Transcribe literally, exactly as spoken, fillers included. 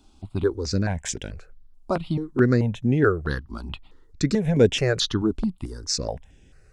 that it was an accident, but he remained near Redmond to give him a chance to repeat the insult.